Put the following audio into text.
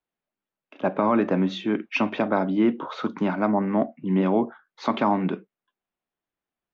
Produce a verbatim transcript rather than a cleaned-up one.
La parole est à Monsieur Jean-Pierre Barbier, pour soutenir l'amendement numéro cent quarante-deux.